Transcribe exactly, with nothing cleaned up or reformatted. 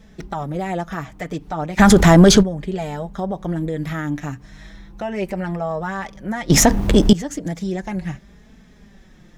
ติดต่อไม่ได้แล้วค่ะแต่ติดต่อได้ครั้งสุดท้ายเมื่อชั่วโมงที่แล้วเขาบอกกำลังเดินทางค่ะก็เลยกำลังรอว่าน่าอีกสักอีกสักสิบนาทีแล้วกันค่ะ